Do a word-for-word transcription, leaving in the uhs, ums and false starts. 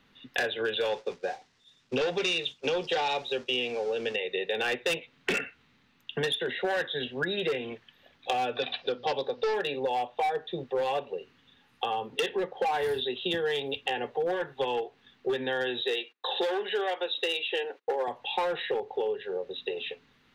as a result of that. Nobody's, no jobs are being eliminated. And I think Mister Schwartz is reading uh, the, the public authority law far too broadly. Um, it requires a hearing and a board vote when there is a closure of a station or a partial closure of a station.